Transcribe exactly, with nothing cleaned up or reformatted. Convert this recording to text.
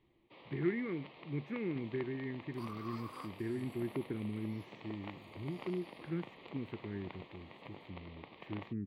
ベルリンはもちろんベルリンフィルもありますし、ベルリントリトオペラもありますし、本当にクラシックの世界だと一つの中心